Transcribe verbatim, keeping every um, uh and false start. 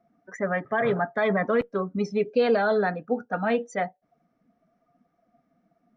vaid parimat taimetoitu, mis viib keele alla nii puhta maitse